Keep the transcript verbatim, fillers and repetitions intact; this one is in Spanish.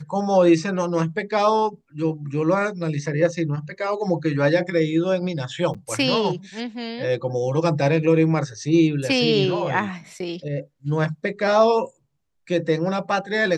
como dice, no, no es pecado, yo, yo lo analizaría así, no es pecado como que yo haya creído en mi nación, pues no, Sí, ujú, eh, como uno cantar en Gloria Inmarcesible, así, sí, ¿no? Y, ah, sí. eh, no es pecado que tenga una patria